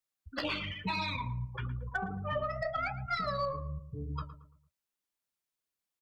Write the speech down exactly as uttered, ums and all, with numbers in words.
Yeah. Oh, I want the bathroom.